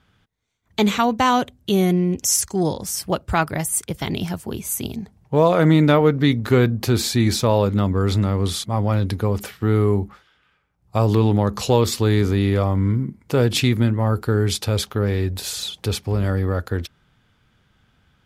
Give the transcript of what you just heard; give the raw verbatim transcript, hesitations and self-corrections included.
And how about in schools? What progress, if any, have we seen? Well, I mean, that would be good to see solid numbers. And I was I wanted to go through a little more closely the um, the achievement markers, test grades, disciplinary records.